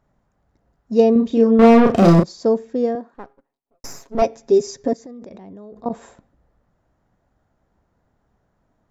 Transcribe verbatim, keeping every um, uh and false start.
Yeng Pway Ngon and Sophia Hart has met this person that I know of.